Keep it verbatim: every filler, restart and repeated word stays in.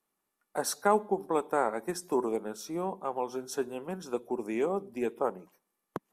Escau completar aquesta ordenació amb els ensenyaments d'acordió diatònic.